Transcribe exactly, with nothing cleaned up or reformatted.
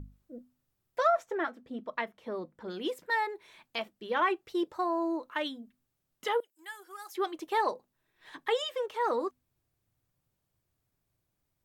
vast amounts of people. I've killed policemen, F B I people. I don't know who else you want me to kill. I even killed